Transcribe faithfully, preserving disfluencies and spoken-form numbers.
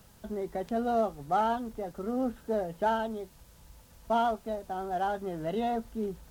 Котелок, банки, кружка, чайник, палка, там разные веревки.